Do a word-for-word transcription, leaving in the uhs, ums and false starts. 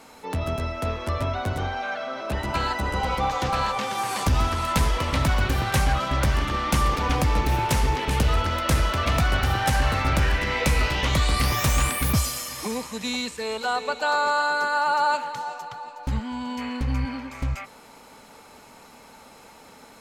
खुदी से लापता